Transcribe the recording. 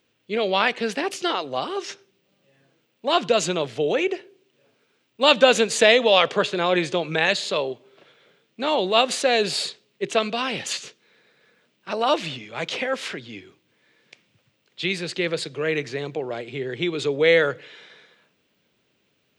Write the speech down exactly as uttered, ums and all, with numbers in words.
You know why? Because that's not love. Love doesn't avoid. Love doesn't say, well, our personalities don't mesh, so. No, love says it's unbiased. I love you. I care for you. Jesus gave us a great example right here. He was aware